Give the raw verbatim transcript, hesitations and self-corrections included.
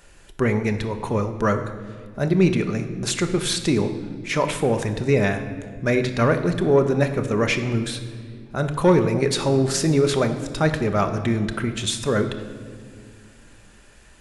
spring into a coil broke, and immediately the strip of steel shot forth into the air, made directly toward the neck of the rushing moose, and coiling its whole sinuous length tightly about the doomed creature's throat,